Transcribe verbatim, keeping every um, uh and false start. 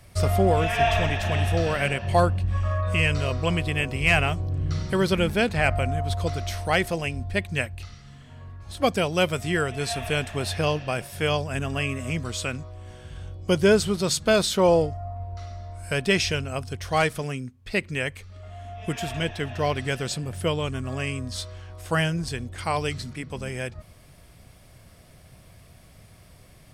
The fourth in twenty twenty-four at a park in uh, Bloomington, Indiana. There was an event happened. It was called the Trifling Picnic. It's about the eleventh year this event was held by Phil and Elaine Amerson. But this was a special edition of the Trifling Picnic, which was meant to draw together some of Phil and Elaine's friends and colleagues and people they had